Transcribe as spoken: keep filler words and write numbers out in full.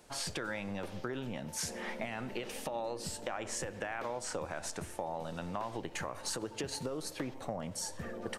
clustering of brilliance, and it falls, I said that also has to fall in a novelty trough. So with just those three points, the